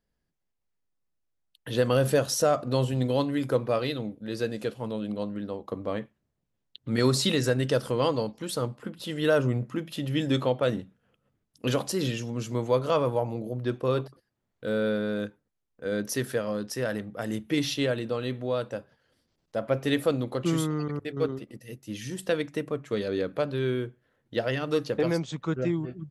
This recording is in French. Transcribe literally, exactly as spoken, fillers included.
J'aimerais faire ça dans une grande ville comme Paris, donc les années quatre-vingts dans une grande ville dans- comme Paris, mais aussi les années quatre-vingts dans plus un plus petit village ou une plus petite ville de campagne. Genre, tu sais, je, je me vois grave avoir mon groupe de potes, euh, euh, tu sais, faire, euh, tu sais, aller, aller pêcher, aller dans les bois. T'as, t'as pas de téléphone, donc quand tu sors avec tes potes, Hmm. t'es, t'es- t'es juste avec tes potes, tu vois. Il n'y a, y a pas de. Il y a rien d'autre, il y a Et personne. même ce côté où,